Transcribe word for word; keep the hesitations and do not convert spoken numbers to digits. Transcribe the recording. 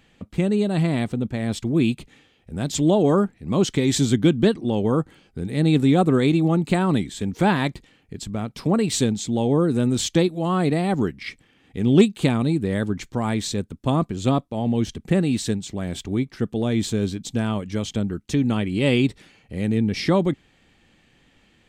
a penny and a half in the past week, and that's lower, in most cases a good bit lower, than any of the other eighty-one counties. In fact, it's about twenty cents lower than the statewide average. In Leake County, the average price at the pump is up almost a penny since last week. triple A says it's now at just under two ninety-eight, and in Neshoba